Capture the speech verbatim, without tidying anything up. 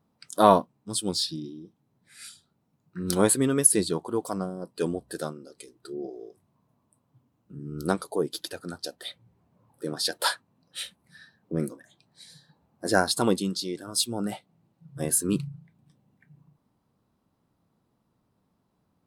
あ、もしもし。うん、お休みのメッセージ送ろうかなって思ってたんだけど、うん、なんか声聞きたくなっちゃって、電話しちゃった。ごめんごめん。じゃあ明日も一日楽しもうね。おやすみ。